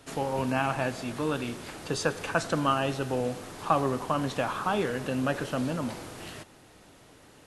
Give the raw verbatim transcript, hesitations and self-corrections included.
four point oh now has the ability to set customizable hardware requirements that are higher than Microsoft minimum.